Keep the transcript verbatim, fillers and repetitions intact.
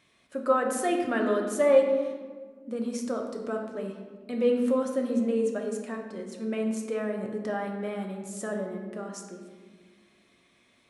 For God's sake, my lord, say—" Then he stopped abruptly, and being forced on his knees by his captors, remained staring at the dying man in sudden and ghastly